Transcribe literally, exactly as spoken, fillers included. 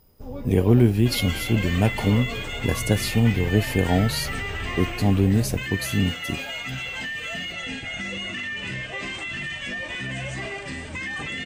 Les relevés sont ceux de Mâcon, la station de référence, étant donné sa proximité.